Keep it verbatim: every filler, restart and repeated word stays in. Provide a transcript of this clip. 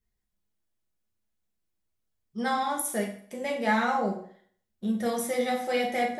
Nossa, que legal! Então você já foi até